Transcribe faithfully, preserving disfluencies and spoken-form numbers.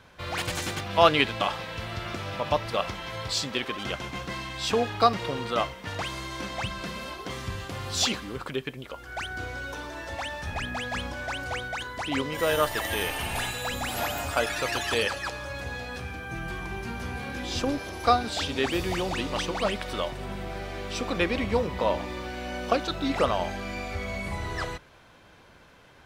あ、逃げてった。まあ、バッツが死んでるけどいいや。召喚トンズラ。シーフようやくレベルにか。で、蘇らせて回復させて、召喚士レベルよんで今召喚いくつだ。召喚レベルよんか。変えちゃっていいかな。